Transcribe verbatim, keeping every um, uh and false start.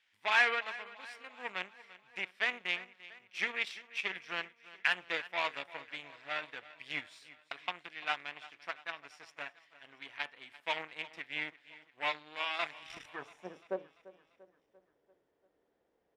viral of a Muslim woman defending Jewish children and their father from being hurled abuse. Alhamdulillah, I managed to track down the sister and we had a phone interview. Wallahi, the sister